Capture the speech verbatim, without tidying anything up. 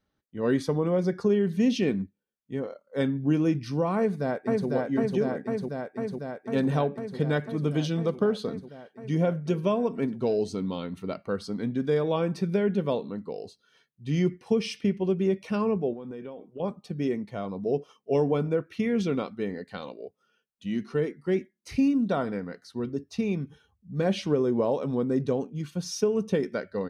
You know, are you someone who has a clear vision? You know, and really drive that into that, what you're doing, that, into that, into that, and help connect that, with the vision of the person. Do you have development goals in mind for that person, and do they align to their development goals? Do you push people to be accountable when they don't want to be accountable, or when their peers are not being accountable? Do you create great team dynamics where the team mesh really well, and when they don't, you facilitate that going